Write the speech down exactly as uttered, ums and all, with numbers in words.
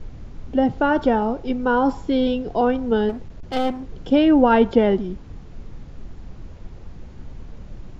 Blephagel Emulsying Ointment and K Y Jelly.